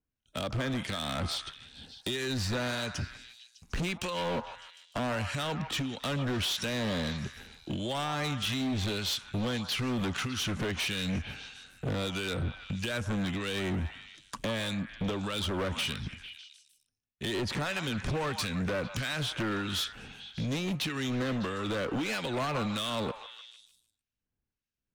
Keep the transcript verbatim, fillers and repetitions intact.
uh, Pentecost is that people are helped to understand why Jesus went through the crucifixion, uh, the death in the grave, and the resurrection. It's kind of important that pastors need to remember that we have a lot of knowledge.